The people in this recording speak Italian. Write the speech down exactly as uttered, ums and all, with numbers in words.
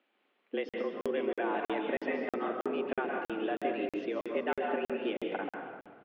Le strutture murarie presentano alcuni tratti in laterizio ed altri in pietra.